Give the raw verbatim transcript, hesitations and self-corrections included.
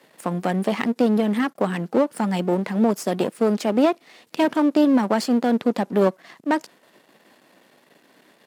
Phỏng vấn với hãng tin Yonhap của Hàn Quốc vào ngày bốn tháng một giờ địa phương cho biết, theo thông tin mà Washington thu thập được, Bắc